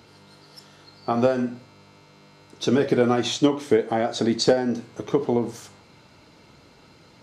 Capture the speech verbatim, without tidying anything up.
And then to make it a nice snug fit, I actually turned a couple of